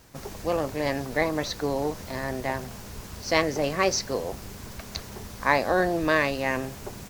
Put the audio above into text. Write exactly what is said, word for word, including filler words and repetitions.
Willow Glen Grammar School and um, San Jose High School. I earned my um,